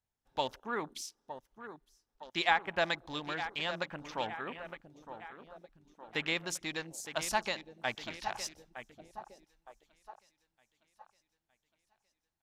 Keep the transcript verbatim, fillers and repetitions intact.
both groups, both groups, the academic bloomers and the control group, they gave the students a second I Q test.